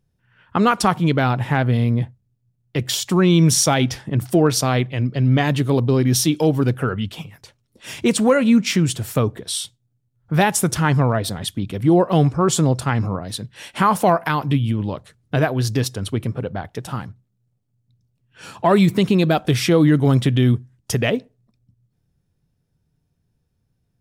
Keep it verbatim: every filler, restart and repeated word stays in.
I'm not talking about having extreme sight and foresight and, and magical ability to see over the curve. You can't. It's where you choose to focus. That's the time horizon I speak of, your own personal time horizon. How far out do you look? Now, that was distance. We can put it back to time. Are you thinking about the show you're going to do today?